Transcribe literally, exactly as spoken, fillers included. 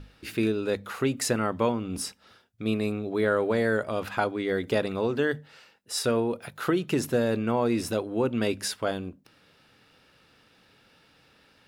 We feel the creaks in our bones, meaning we are aware of how we are getting older. So a creak is the noise that wood makes when